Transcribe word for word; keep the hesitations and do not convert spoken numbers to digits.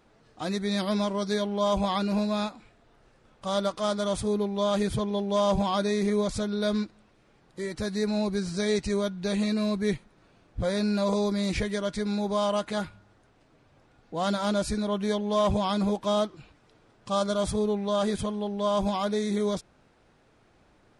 عن ابن عمر رضي الله عنهما قال قال رسول الله صلى الله عليه وسلم ائتدموا بالزيت وادهنوا به فإنه من شجرة مباركة. وعن أنس رضي الله عنه قال قال رسول الله صلى الله عليه وسلم